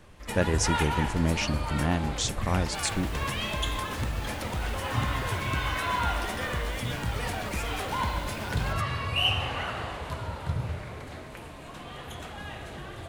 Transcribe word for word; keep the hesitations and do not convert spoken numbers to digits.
That is, he gave information of the man, which surprised Sweetwater.